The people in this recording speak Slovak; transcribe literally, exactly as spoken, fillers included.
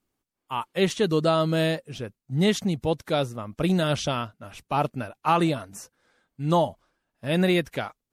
A ešte dodáme, že dnešný podcast vám prináša náš partner Allianz. No, Henrietka,